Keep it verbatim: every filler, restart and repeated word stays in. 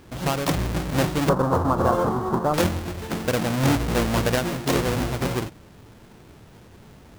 ¿sabes? No siempre tenemos material sofisticado, pero con mucho material sencillo podemos hacer